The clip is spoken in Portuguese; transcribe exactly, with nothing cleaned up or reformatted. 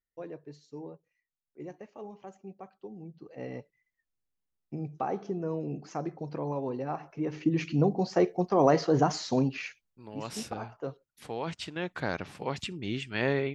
olha a pessoa. Ele até falou uma frase que me impactou muito. É, um pai que não sabe controlar o olhar cria filhos que não conseguem controlar as suas ações. Isso Nossa, impacta. forte, né, cara? Forte mesmo. É